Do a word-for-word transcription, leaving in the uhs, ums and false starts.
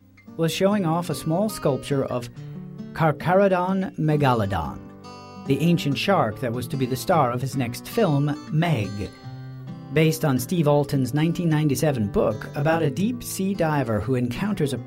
was showing off a small sculpture of Carcharodon Megalodon, the ancient shark that was to be the star of his next film, Meg, based on Steve Alten's nineteen ninety-seven book about a deep-sea diver who encounters a